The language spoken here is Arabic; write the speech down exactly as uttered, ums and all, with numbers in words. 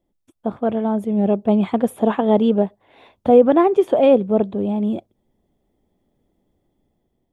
استغفر الله العظيم يا رب، يعني حاجة الصراحة غريبة. طيب انا عندي سؤال برضو يعني.